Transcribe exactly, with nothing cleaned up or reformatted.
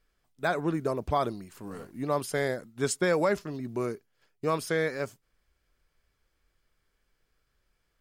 that really don't apply to me for real. You know what I'm saying? Just stay away from me, but you know what I'm saying? If